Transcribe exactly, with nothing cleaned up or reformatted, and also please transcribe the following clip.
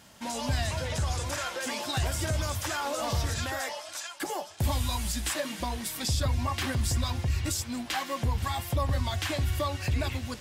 Let's get enough fly home shit, man. Come on. Polos and Timbos for show, my brim's low. It's new era with Ralph Lauren, my kinfolk. Never with